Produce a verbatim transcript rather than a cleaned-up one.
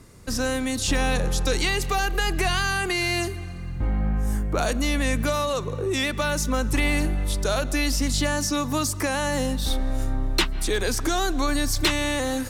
Замечаю, что есть под ногами. Подними голову и посмотри, что ты сейчас упускаешь. Через год будет смех,